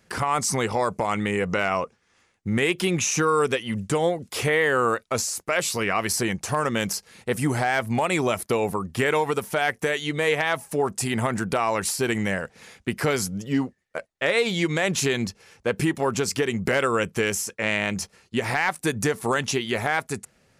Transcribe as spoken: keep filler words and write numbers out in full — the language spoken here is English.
constantly harp on me about making sure that you don't care, especially obviously in tournaments, if you have money left over. Get over the fact that you may have fourteen hundred dollars sitting there, because you, A, you mentioned that people are just getting better at this, and you have to differentiate. You have to